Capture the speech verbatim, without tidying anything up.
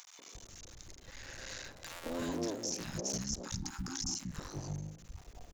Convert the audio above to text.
прямая трансляция спартак арсенал